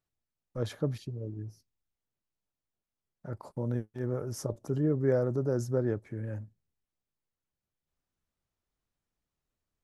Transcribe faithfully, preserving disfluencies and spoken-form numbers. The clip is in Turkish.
Başka bir şey alıyoruz. Ya konuyu böyle saptırıyor, bir arada da ezber yapıyor yani.